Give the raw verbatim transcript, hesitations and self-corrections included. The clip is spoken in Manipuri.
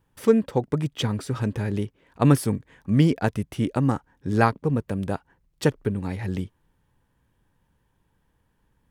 ꯐꯨꯟ ꯊꯣꯛꯄꯒꯤ ꯆꯥꯡꯁꯨ ꯍꯟꯊꯍꯜꯂꯤ ꯑꯃꯁꯨꯡ ꯃꯤ ꯑꯇꯤꯊꯤ ꯑꯃ ꯂꯥꯛꯄ ꯃꯇꯝꯗ ꯆꯠꯄ ꯅꯨꯡꯉꯥꯏꯍꯜꯂꯤ꯫